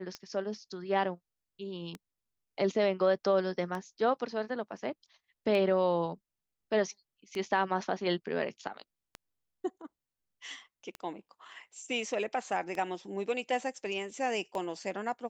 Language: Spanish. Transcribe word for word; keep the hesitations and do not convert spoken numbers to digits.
los que solo estudiaron y él se vengó de todos los demás. Yo por suerte lo pasé, pero, pero sí, sí estaba más fácil el primer examen. Qué cómico. Sí, suele pasar, digamos, muy bonita esa experiencia de conocer a una profesora